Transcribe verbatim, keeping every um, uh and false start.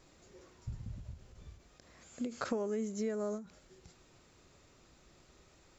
приколы сделала